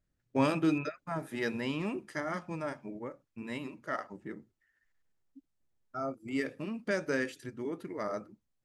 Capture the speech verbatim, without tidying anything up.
Quando não havia nenhum carro na rua, nenhum carro, viu? Havia um pedestre do outro lado